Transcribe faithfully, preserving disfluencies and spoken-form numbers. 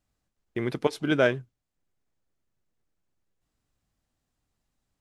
Tem muita possibilidade.